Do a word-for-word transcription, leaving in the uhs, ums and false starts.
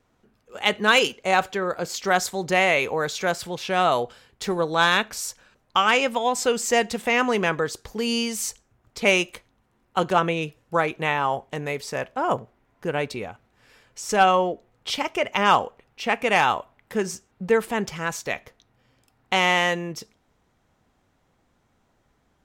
at night after a stressful day or a stressful show to relax. I have also said to family members, please take a gummy right now. And they've said, oh, good idea. So check it out. Check it out because they're fantastic. And